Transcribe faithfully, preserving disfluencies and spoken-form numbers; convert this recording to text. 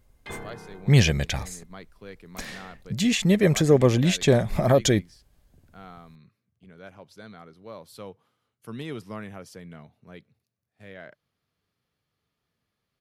Mierzymy czas. Dziś nie wiem, czy zauważyliście, a raczej